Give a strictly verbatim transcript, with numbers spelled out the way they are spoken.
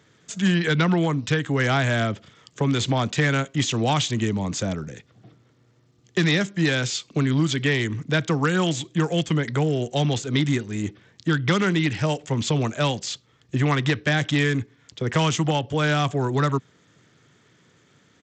The uh, number one takeaway I have from this Montana Eastern Washington game on Saturday. In the F B S, when you lose a game, that derails your ultimate goal almost immediately. You're going to need help from someone else if you want to get back in to the college football playoff or whatever